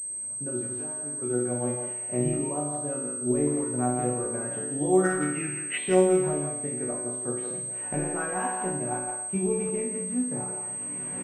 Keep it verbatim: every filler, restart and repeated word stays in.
knows exactly where they're going, and he loves them way more than I could ever imagine. Lord, would you show me how you think about this person? And as I ask him that, he will begin to do that.